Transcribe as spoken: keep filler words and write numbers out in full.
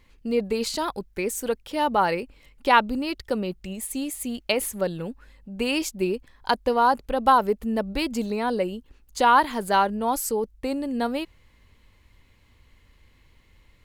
ਨਿਰਦੇਸ਼ਾਂ ਉੱਤੇ ਸੁਰੱਖਿਆ ਬਾਰੇ ਕੈਬਨਿਟ ਕਮੇਟੀ ਸੀ ਸੀ ਐੱਸ ਵੱਲੋਂ ਦੇਸ਼ ਦੇ ਅੱਤਵਾਦ ਪ੍ਰਭਾਵਿਤ ਨੱਬੇ ਜ਼ਿਲ੍ਹਿਆਂ ਲਈ ਚਾਰ ਹਜ਼ਾਰ ਨੌ ਸੌ ਤਿੰਨ ਨਵੇਂ